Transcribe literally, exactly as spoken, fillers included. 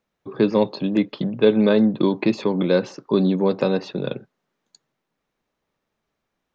Il représente l'équipe d'Allemagne de hockey sur glace au niveau international.